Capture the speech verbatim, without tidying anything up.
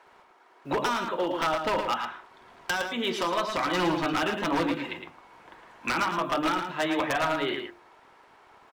go-aanka oo qaato ah aabihiisa la socon inuu san arintan wadi karin macnaha ma banaantahay waxyaalahan